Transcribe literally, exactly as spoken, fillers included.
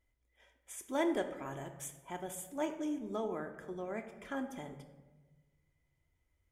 Splenda products have a slightly lower caloric content.